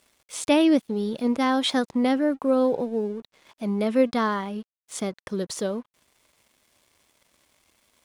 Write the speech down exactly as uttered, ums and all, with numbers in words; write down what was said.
"Stay with me, and thou shalt never grow old and never die," said Calypso.